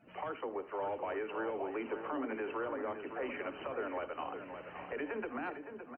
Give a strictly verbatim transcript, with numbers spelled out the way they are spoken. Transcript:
Partial withdrawal by Israel will lead to permanent Israeli occupation of southern Lebanon. It is in Damascus.